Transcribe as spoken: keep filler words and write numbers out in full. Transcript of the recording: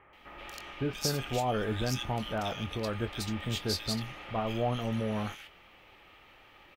This finished water is then pumped out into our distribution system by one or more